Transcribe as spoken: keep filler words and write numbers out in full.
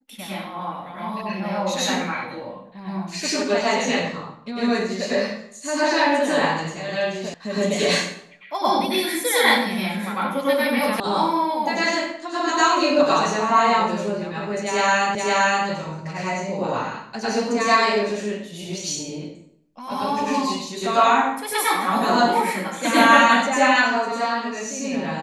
甜哦，然后没有再是买过，嗯，是不太健康，因为的确它虽然是自然的甜，但是的确很甜。哦，那个是自然甜是吗？就是说它没有加哦，但是他们当地会搞一些花样，比如说里面会加加那种开心果啊，而且会加一个就是橘皮，呃，不是橘橘干儿，就像糖葫芦似的，加加还有加那个杏仁。